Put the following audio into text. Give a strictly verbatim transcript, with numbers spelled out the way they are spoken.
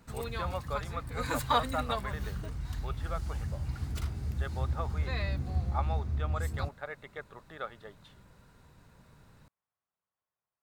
ଉଦ୍ୟମ କରି ମଧ୍ୟ ସଫଳତା ମିଳିଲେ ବୁଝିବାକୁ ହେବ ଯେ ବୋଧ ହୁଏ ଆମ ଉଦ୍ୟମରେ କେଉଁଠାରେ ଟିକେ ତ୍ରୁଟି ରହିଯାଇଛି।